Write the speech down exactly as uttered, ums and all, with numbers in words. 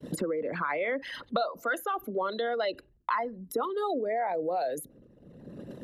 to rate it higher. But first off, Wonder, like, I don't know where I was